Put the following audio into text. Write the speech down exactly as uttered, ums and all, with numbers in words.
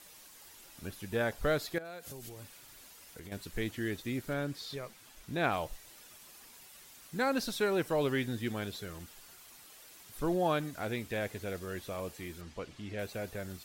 Mister Dak Prescott. Oh, boy. Against the Patriots defense. Yep. Now, not necessarily for all the reasons you might assume. For one, I think Dak has had a very solid season, but he has had tendencies